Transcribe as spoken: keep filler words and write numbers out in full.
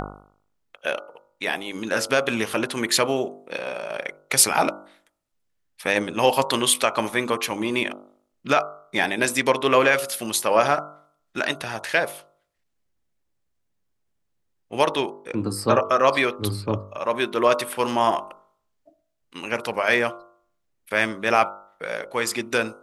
يعني من الاسباب اللي خلتهم يكسبوا آه، كاس العالم. فاهم؟ اللي هو خط النص بتاع كامافينجا وتشاوميني. لا يعني الناس دي برضو لو لعبت في مستواها، لا انت هتخاف. وبرضو ر- بالظبط رابيوت. بالظبط. رابيوت دلوقتي في فورمة غير طبيعية. فاهم؟ بيلعب آه، كويس جدا.